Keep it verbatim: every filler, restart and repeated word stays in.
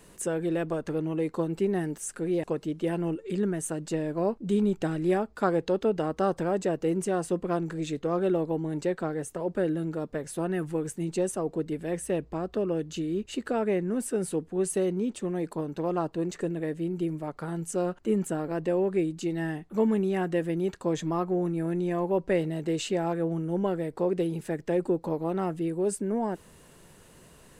Țările bătrânului continent, scrie cotidianul Il Messaggero din Italia, care totodată atrage atenția asupra îngrijitoarelor românce care stau pe lângă persoane vârstnice sau cu diverse patologii și care nu sunt supuse niciunui control atunci când revin din vacanță din țara de origine. România a devenit coșmarul Uniunii Europene, deși are un număr record de infectări cu coronavirus, nu a